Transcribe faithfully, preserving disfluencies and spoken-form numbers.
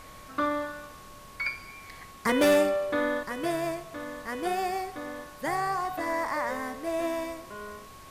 雨雨雨ザーザー雨